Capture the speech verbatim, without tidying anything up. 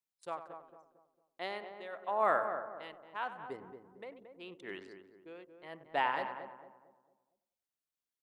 Socrates. And there are, and have been, many painters, good and bad.